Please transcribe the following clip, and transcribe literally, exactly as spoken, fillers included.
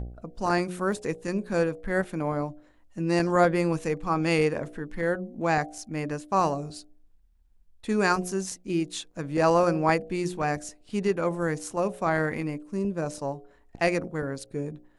applying first a thin coat of paraffin oil and then rubbing with a pomade of prepared wax made as follows. Two ounces each of yellow and white beeswax heated over a slow fire in a clean vessel, agate ware is good,